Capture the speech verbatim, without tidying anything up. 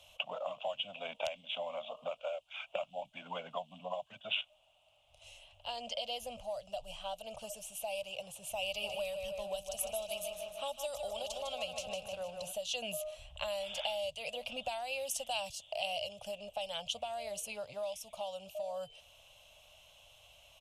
unfortunately, time is showing us that uh, that won't be the way the government will operate this. And it is important that we have an inclusive society and a society where people with disabilities have their own autonomy to make their own decisions. And uh, there there can be barriers to that, uh, including financial barriers. So you're you're also calling for